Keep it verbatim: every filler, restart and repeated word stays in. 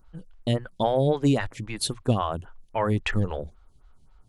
and all the attributes of God are eternal.